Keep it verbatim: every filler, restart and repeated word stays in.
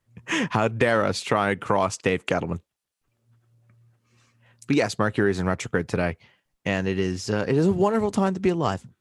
How dare us try and cross Dave Gettleman? But yes, Mercury is in retrograde today, and it is uh, it is a wonderful time to be alive.